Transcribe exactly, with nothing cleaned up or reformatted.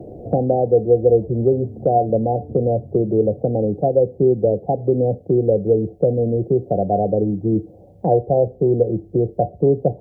همدا د دوه زره پنځه کال د مارچ میاشتې دولسمه نیټه ده چې د کب د میاشتې له دوه ویشتمې نیټې سره برابریږي او تاسو له اس بي اس پښتو څخه